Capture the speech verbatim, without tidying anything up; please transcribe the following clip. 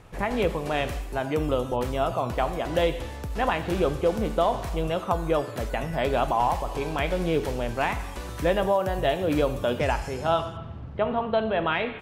Khá nhiều phần mềm làm dung lượng bộ nhớ còn trống giảm đi. Nếu bạn sử dụng chúng thì tốt, nhưng nếu không dùng là chẳng thể gỡ bỏ và khiến máy có nhiều phần mềm rác. Lenovo nên để người dùng tự cài đặt thì hơn. Trong thông tin về máy,